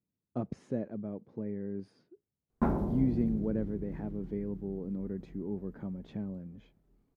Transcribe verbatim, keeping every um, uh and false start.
upset about players using whatever they have available in order to overcome a challenge.